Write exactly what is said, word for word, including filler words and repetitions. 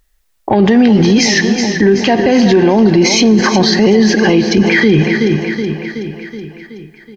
En deux mille dix, le CAPES de langue des signes française a été créé.